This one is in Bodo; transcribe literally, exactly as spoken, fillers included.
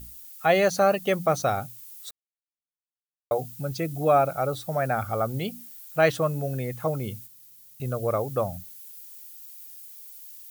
आइएसआर केम्पासआ मोनसे गुवार आरो समायना हालामनि रायसन मुंनि थावनि, नगराव दं।